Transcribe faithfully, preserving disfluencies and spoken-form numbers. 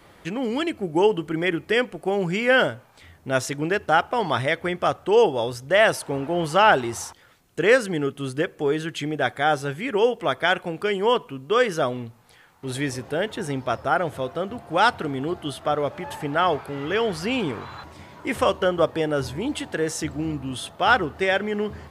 No único gol do primeiro tempo com o Rian. Na segunda etapa, o Marreco empatou aos dez com o Gonzalez. Três minutos depois, o time da casa virou o placar com Canhoto, dois a um. Os visitantes empataram faltando quatro minutos para o apito final com Leãozinho. E faltando apenas vinte e três segundos para o término,